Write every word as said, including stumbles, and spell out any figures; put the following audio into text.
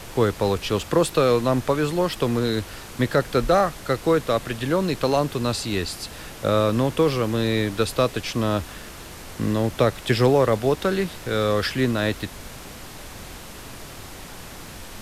Ой, получилось. Просто нам повезло, что мы, мы как-то, да, какой-то определенный талант у нас есть. Но тоже мы достаточно, ну, так, тяжело работали, шли на эти